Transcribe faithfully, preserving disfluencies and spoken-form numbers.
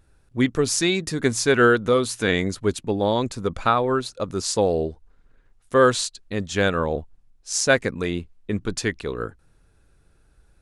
We proceed to consider those things which belong to the powers of the soul, first in general, secondly in particular.